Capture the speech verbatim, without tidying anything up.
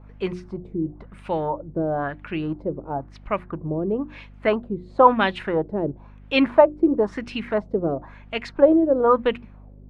Institute for the Creative Arts. Prof, good morning. Thank you so much for your time. Infecting the City Festival. Explain it a little bit